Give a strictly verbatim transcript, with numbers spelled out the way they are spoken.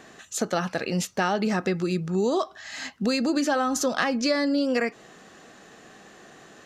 Setelah terinstall di H P Bu Ibu, Bu Ibu bisa langsung aja nih ngerek